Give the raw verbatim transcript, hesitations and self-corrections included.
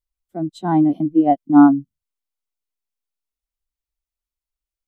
from China and Vietnam.